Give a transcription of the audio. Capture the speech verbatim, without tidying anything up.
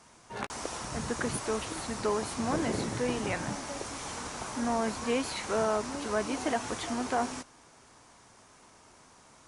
Это костел Святого Симона и Святой Елены. Но здесь в путеводителях почему-то